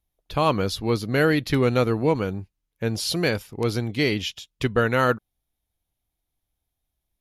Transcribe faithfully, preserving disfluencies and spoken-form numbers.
Thomas was married to another woman, and Smith was engaged to Bernard.